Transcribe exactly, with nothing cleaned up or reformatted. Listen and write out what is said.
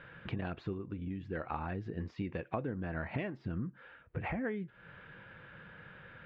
can absolutely use their eyes and see that other men are handsome, but Harry